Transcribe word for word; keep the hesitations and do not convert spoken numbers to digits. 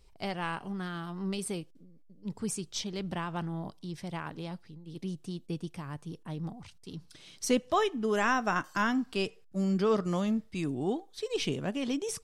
era una, un mese in cui si celebravano i Feralia, quindi riti dedicati ai morti. Se poi durava anche un giorno in più, si diceva che le, dis-